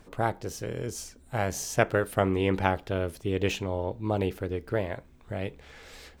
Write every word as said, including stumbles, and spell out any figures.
practices as separate from the impact of the additional money for the grant, right?